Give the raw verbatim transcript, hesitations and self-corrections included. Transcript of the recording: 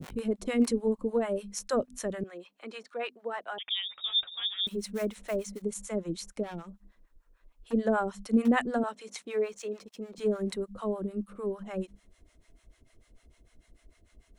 who had turned to walk away, stopped suddenly, and his great white eyes his red face with a savage scowl. He laughed, and in that laugh his fury seemed to congeal into a cold and cruel hate.